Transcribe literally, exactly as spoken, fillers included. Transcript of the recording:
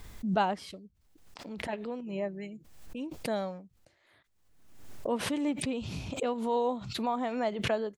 Baixo. Muita agonia, velho. Então, ô Felipe, eu vou tomar um remédio pra dor de